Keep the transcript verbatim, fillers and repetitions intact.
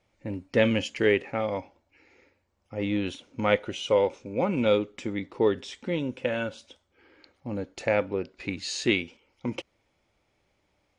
and demonstrate how I use Microsoft OneNote to record screencast on a tablet P C. I'm